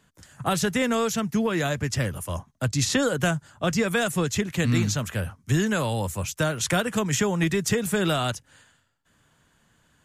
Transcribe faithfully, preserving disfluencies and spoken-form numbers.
Altså, det er noget, som du og jeg betaler for. At de sidder der, og de har hver fået tilkendt mm. en, som skal vidne over for Skattekommissionen i det tilfælde, at...